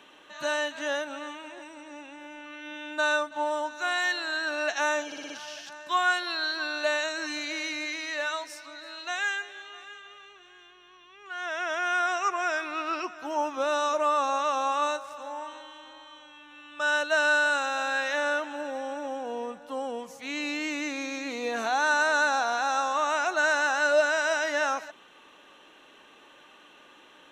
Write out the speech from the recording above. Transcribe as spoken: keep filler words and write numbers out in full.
يتجنبها الأشقى الذي يصلى النار الكبرى ثم لا يموت فيها ولا يحيا.